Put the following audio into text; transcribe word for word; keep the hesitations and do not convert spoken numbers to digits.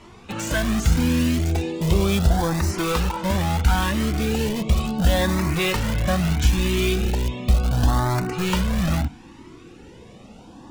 Sân si vui buồn sướng không ai biết, đem hết tâm trí mà thiếu